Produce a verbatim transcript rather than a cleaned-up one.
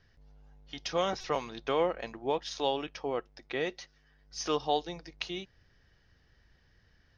He turned from the door and walked slowly toward the gate, still holding the key.